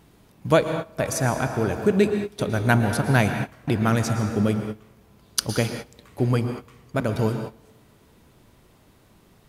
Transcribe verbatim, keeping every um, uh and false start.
Vậy tại sao Apple lại quyết định chọn ra năm màu sắc này để mang lên sản phẩm của mình? Ok, cùng mình bắt đầu thôi.